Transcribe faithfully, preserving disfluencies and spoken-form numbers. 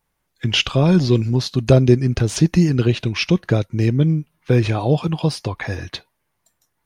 In Stralsund musst du dann den Intercity in Richtung Stuttgart nehmen, welcher auch in Rostock hält.